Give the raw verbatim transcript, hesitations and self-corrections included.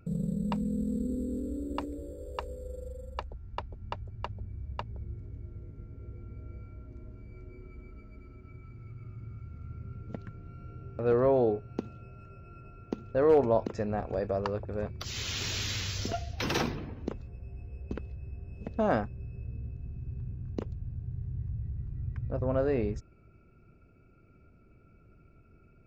They're all they're all locked in that way by the look of it. Huh. Another one of these.